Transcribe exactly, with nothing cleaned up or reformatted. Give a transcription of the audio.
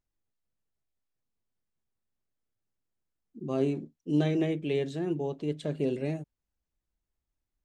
भाई नए नए प्लेयर्स हैं, बहुत ही अच्छा खेल रहे हैं।